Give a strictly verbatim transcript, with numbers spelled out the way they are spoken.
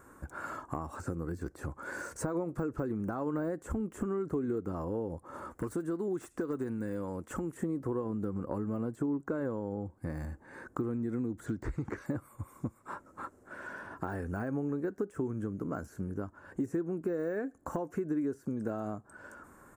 아, 화사 노래 좋죠. 사공팔팔 님, 나훈아의 청춘을 돌려다오. 벌써 저도 오십 대가 됐네요. 청춘이 돌아온다면 얼마나 좋을까요? 예, 그런 일은 없을 테니까요. 아유, 나이 먹는 게 또 좋은 점도 많습니다. 이 세 분께 커피 드리겠습니다.